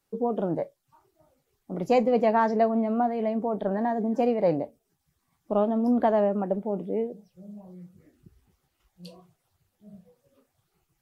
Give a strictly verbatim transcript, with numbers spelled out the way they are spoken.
போட்டிருந்தேன். அப்படி சேர்த்து வச்ச காசில் கொஞ்சம் அதையிலையும் போட்டிருந்தேன். அதுக்கும் சரி வர இல்லை. அப்புறம் அந்த முன் கதவை மட்டும் போட்டுட்டு